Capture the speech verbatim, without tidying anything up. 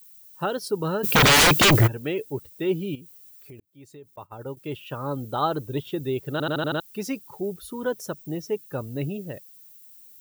हर सुबह किराए के घर में उठते ही खिड़की से पहाड़ों के शानदार दृश्य देखना किसी खूबसूरत सपने से कम नहीं है।